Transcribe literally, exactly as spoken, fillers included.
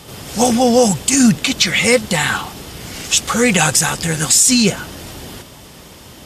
Whoa, whoa, whoa, dude, get your head down. There's prairie dogs out there, they'll see ya.